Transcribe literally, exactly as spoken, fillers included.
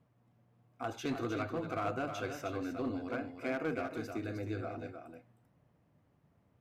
Al centro della contrada c'è il salone d'onore che è arredato in stile medievale.